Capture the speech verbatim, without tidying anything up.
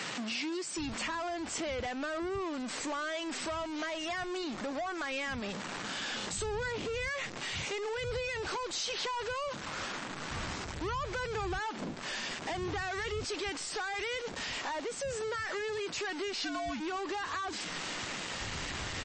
juicy, talented, and maroon flying from Miami, the warm Miami. So we're here in windy and cold Chicago. We're all bundled up and uh, ready to get started. Uh, this is not really traditional yoga outfit.